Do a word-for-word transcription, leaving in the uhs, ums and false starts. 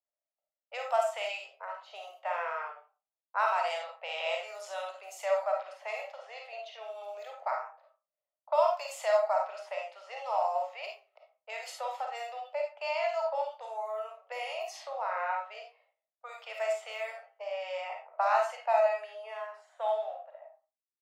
Eu passei a tinta amarelo pele usando o pincel quatrocentos e vinte e um número quatro. Com o pincel quatrocentos e nove, eu estou fazendo um pequeno contorno bem suave, porque vai ser é, base para a minha sombra.